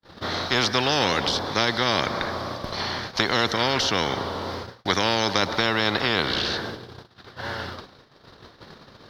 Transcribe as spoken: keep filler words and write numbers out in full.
is the Lord's thy God, the earth also, with all that therein is,